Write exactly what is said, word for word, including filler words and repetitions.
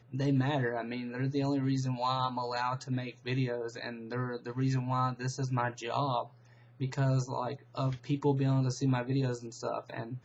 they matter. I mean, they're the only reason why I'm allowed to make videos, and they're the reason why this is my job, because like of people being able to see my videos and stuff. And